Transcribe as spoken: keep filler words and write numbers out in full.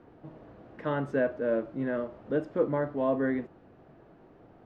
concept of, you know, let's put Mark Wahlberg in